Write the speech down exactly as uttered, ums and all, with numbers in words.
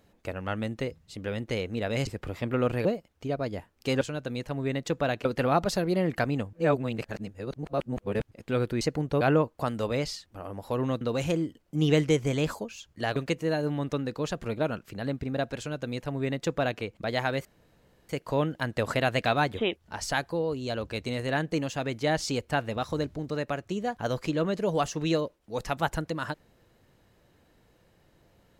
Que normalmente simplemente, mira, ves, dices, por ejemplo, los regalos, tira para allá. Que la persona también está muy bien hecho para que te lo vas a pasar bien en el camino. Es lo que tú dices, punto regalo, cuando ves, bueno, a lo mejor uno, cuando ves el nivel desde lejos, la acción que te da de un montón de cosas, porque claro, al final en primera persona también está muy bien hecho para que vayas a veces con anteojeras de caballo, sí, a saco y a lo que tienes delante y no sabes ya si estás debajo del punto de partida, a dos kilómetros o has subido, o estás bastante más alto.